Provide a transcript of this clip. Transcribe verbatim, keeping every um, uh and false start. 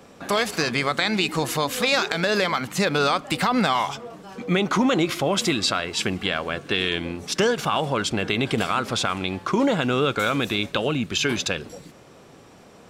Drøftede vi, hvordan vi kunne få flere af medlemmerne til at møde op de kommende år. Men kunne man ikke forestille sig, Svend Bjerg, at øh, stedet for afholdelsen af denne generalforsamling kunne have noget at gøre med det dårlige besøgstal?